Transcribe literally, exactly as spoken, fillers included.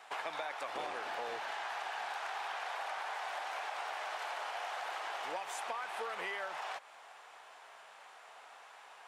Come back to haunt her, Cole. Rough spot for him here.